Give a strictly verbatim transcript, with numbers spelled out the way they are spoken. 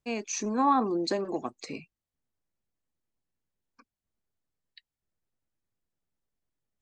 게 중요한 문제인 것 같아.